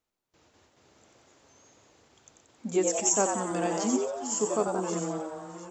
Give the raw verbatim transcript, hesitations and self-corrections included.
детский сад номер один сухогузево